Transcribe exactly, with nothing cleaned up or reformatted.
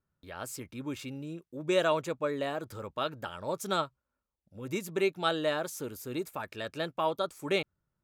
ह्या सिटी बशींनी उबें रावचें पडल्यार धरपाक दांडोच ना. मदींच ब्रेक मारल्यार सरसरीत फाटल्यांतल्यान पावतात फुडें.